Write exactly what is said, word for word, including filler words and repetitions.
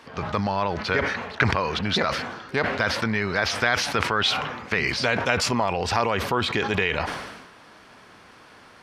the, the model to yep. compose new yep. stuff. Yep. That's the new. That's that's the first phase. That that's the model. Is how do I first get the data?